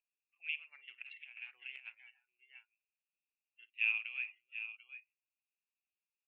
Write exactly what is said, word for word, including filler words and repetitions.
พรุ่งนี้มันวันหยุดราชการนะรู้หรือยังหยุดยาวด้วยยาวด้วย